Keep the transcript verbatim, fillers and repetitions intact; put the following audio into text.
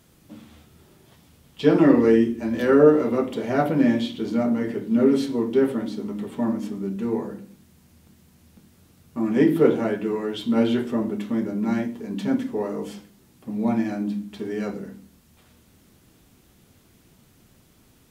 Generally, an error of up to half an inch does not make a noticeable difference in the performance of the door. On eight foot high doors, measure from between the ninth and tenth coils from one end to the other.